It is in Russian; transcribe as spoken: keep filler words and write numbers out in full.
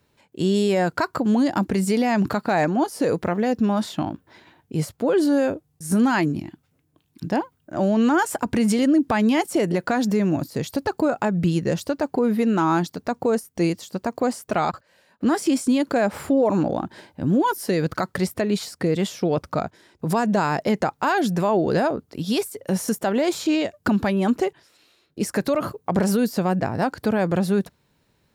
И как мы определяем, какая эмоция управляет малышом? Используя знания. Да? У нас определены понятия для каждой эмоции. Что такое обида, что такое вина, что такое стыд, что такое страх. У нас есть некая формула эмоций, вот как кристаллическая решетка. Вода – это эйч два о. Да? Есть составляющие компоненты, из которых образуется вода, да, которая образует